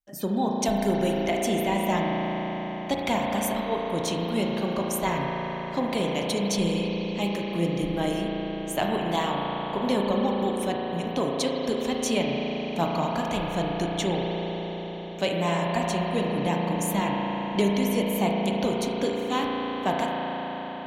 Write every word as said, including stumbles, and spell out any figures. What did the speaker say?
Số một trong Cửu Bình đã chỉ ra rằng tất cả các xã hội của chính quyền không cộng sản, không kể là chuyên chế hay cực quyền đến mấy, xã hội nào cũng đều có một bộ phận những tổ chức tự phát triển và có các thành phần tự chủ. Vậy mà các chính quyền của Đảng Cộng sản đều tiêu diệt sạch những tổ chức tự phát và các